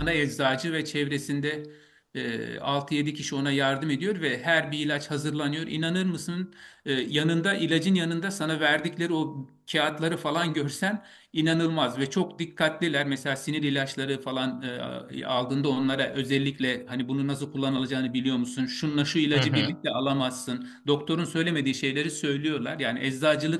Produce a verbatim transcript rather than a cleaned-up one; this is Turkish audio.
ana eczacı ve çevresinde e, altı yedi kişi ona yardım ediyor ve her bir ilaç hazırlanıyor. İnanır mısın? E, yanında ilacın yanında sana verdikleri o kağıtları falan görsen inanılmaz ve çok dikkatliler. Mesela sinir ilaçları falan e, aldığında onlara özellikle hani bunu nasıl kullanılacağını biliyor musun? Şununla şu Hı ilacı hı. birlikte alamazsın. Doktorun söylemediği şeyleri söylüyorlar. Yani eczacılık